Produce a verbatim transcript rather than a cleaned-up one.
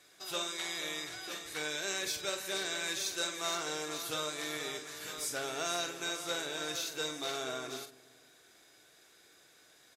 تویی خش به خشت من تویی سرنوشت من